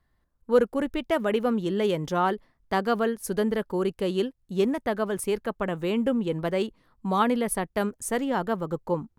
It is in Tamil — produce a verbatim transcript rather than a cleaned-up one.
ஒரு குறிப்பிட்ட வடிவம் இல்லையென்றால், தகவல் சுதந்திரக் கோரிக்கையில் என்ன தகவல் சேர்க்கப்பட வேண்டும் என்பதை மாநில சட்டம் சரியாக வகுக்கும்.